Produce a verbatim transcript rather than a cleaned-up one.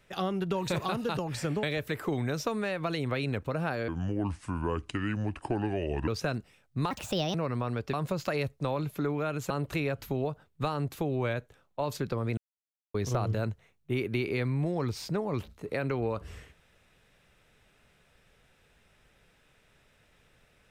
Underdogs av underdogs ändå. Men reflektionen som Wallin var inne på det här. Målförverkeri mot Colorado. Och sen maxeringen då när man mötte. Vann första ett noll, förlorade sen tre två, vann två ett, avslutar man vinna i sadden. Mm. Det, det är målsnålt ändå.